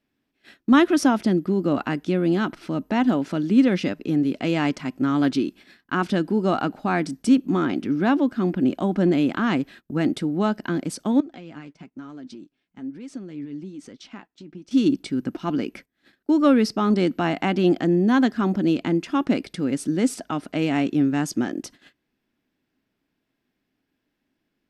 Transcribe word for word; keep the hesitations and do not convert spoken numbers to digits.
Microsoft and Google are gearing up for a battle for leadership in the A I technology. After Google acquired DeepMind, rival company OpenAI went to work on its own A I technology and recently released ChatGPT to the public. Google responded by adding another company, Anthropic, to its list of A I investment.